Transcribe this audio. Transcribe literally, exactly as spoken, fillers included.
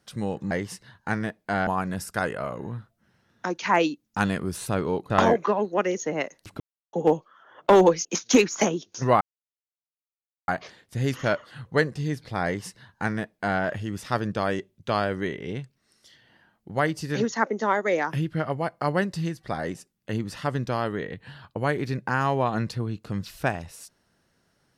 more mace and uh, minor skater. Okay. And it was so awkward. So, oh God, what is it? Oh, oh, it's, it's juicy. Right. Right. So he put, went to his place and uh, he was having di- diarrhea. Waited. An, he was having diarrhea. He put, I, wa- I went to his place. He was having diarrhea. I waited an hour until he confessed.